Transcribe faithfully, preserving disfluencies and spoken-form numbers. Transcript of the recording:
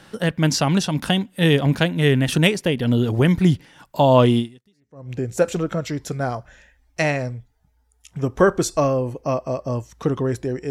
at man samles omkring, øh, omkring øh, nationalstadionet af Wembley. Og from the inception of the country to now, and the purpose of uh, of critical race theory